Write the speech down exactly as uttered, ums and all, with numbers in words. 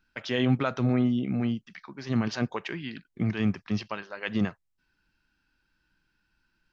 Aquí hay un plato muy, muy típico que se llama el sancocho y el ingrediente principal es la gallina.